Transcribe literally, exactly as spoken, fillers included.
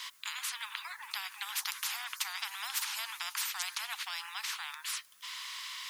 It is an important diagnostic character in most handbooks for identifying mushrooms.